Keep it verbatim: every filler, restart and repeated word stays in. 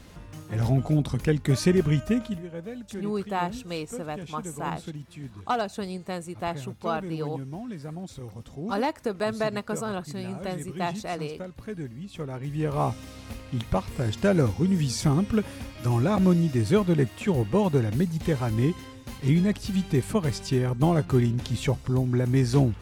Elle rencontre quelques célébrités qui lui révélent que nyújtás mélyszövet masszázs, alacsony intenzitású kardió. A legtöbb embernek az alacsony intenzitás elég. Ils partagent alors une vie simple dans l'harmonie des heures de lecture au bord de la Méditerranée et une activité forestière dans la colline qui surplombe la maison.